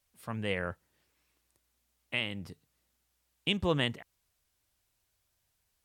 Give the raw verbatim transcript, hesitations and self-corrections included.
from there and implement